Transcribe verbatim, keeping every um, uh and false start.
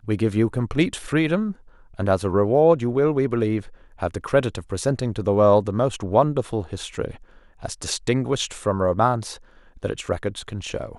We give you complete freedom, and as a reward you will, we believe, have the credit of presenting to the world the most wonderful history, as distinguished from romance, that its records can show.